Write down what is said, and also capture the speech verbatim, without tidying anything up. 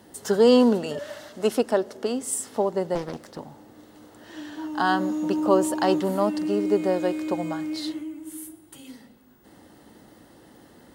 Extremely difficult piece for the director, um, because I do not give the director much.